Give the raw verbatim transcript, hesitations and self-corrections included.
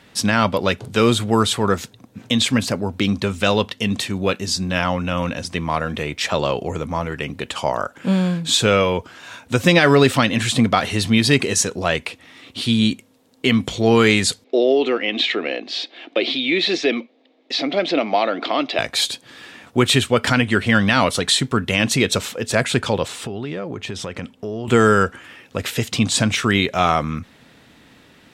now, but like those were sort of instruments that were being developed into what is now known as the modern day cello or the modern day guitar. Mm. So the thing I really find interesting about his music is that like he employs older instruments, but he uses them sometimes in a modern context, which is what kind of you're hearing now. It's like super dancey. It's a, it's actually called a folio, which is like an older, like fifteenth century, um,